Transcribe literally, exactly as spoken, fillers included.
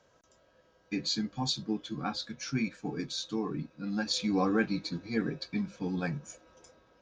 It's impossible to ask a tree for its story unless you are ready to hear it in full length.